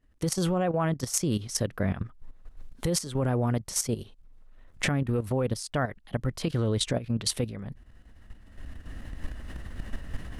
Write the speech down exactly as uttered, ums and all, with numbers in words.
"This is what I wanted to see," said Graham. "This is what I wanted to see," trying to avoid a start at a particularly striking disfigurement.